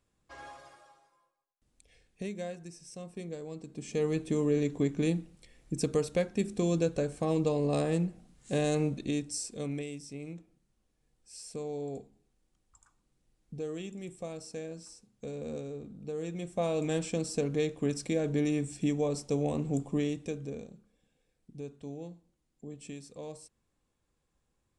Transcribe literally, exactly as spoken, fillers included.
Hey guys, this is something I wanted to share with you really quickly. It's a perspective tool that I found online and it's amazing. So the README file says, uh, the README file mentions Sergei Kritsky. I believe he was the one who created the, the tool, which is awesome.